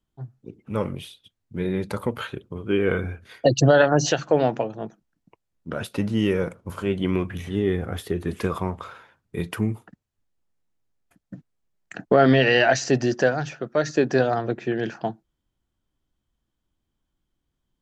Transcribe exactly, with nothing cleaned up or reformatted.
Non, mais, mais t'as compris. En vrai, euh, Et tu vas l'investir comment, par exemple? bah, je t'ai dit, euh, en vrai, l'immobilier, acheter des terrains et tout. Ouais, mais acheter des terrains, tu peux pas acheter des terrains avec huit mille francs.